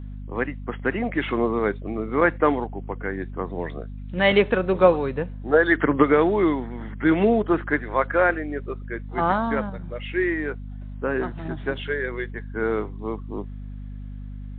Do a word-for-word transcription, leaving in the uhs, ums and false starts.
варить по старинке, что называется, набивать там руку, пока есть возможность. На электродуговой, да? На электродуговую, в дыму, так сказать, в окалине, так сказать, в этих пятнах на шее, да, ага. вся шея в этих, в, в,